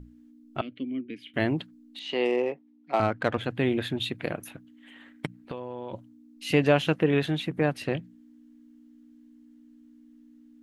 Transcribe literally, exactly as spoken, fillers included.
তোমার best friend সে কারোর সাথে রিলেশনশিপে আছে, তো সে যার সাথে রিলেশনশিপে আছে